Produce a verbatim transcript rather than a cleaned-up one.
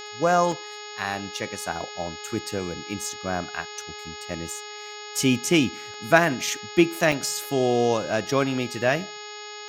well. And check us out on Twitter and Instagram at Talking Tennis T T. Vansh, big thanks for uh, joining me today.